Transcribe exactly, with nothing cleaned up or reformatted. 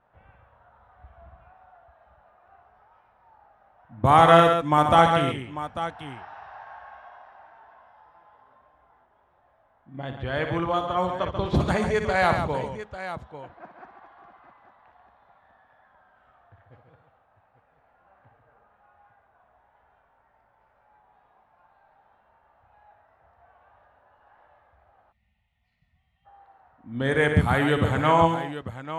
भारत माता की माता की मैं जय बुलवाता हूं तब तो सुनाई देता है आपको देता है आपको मेरे भाइयों बहनों भाइयों बहनों